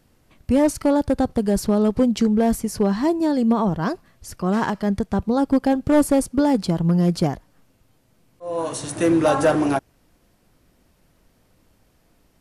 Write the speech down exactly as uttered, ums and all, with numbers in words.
Pihak sekolah tetap tegas walaupun jumlah siswa hanya lima orang, sekolah akan tetap melakukan proses belajar mengajar. Oh, sistem belajar mengajar